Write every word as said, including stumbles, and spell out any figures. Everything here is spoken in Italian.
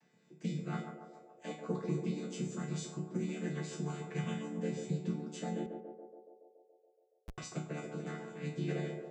Viva! Ecco che Dio ci fa riscoprire la sua grande fiducia. Basta perdonare e dire